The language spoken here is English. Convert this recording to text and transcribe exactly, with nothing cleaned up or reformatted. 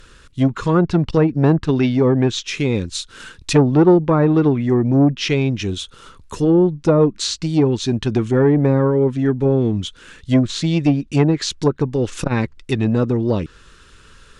You contemplate mentally your mischance, till little by little your mood changes. Cold doubt steals into the very marrow of your bones. You see the inexplicable fact in another light.